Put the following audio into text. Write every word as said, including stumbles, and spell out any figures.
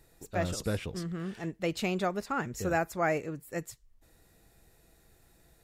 specials. Uh, specials. Mm-hmm. And they change all the time. So yeah. that's why it was, it's